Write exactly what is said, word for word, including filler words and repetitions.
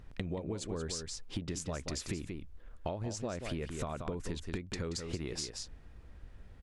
And what was worse, he disliked his feet. All his life he had thought both his big toes hideous.